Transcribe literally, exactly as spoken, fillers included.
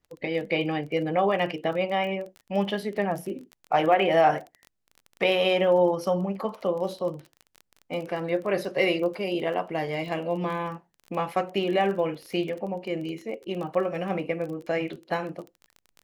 Ok, ok, no entiendo. No, bueno, aquí también hay muchos sitios así, hay variedades, pero son muy costosos. En cambio, por eso te digo que ir a la playa es algo más, más factible al bolsillo, como quien dice, y más por lo menos a mí que me gusta ir tanto.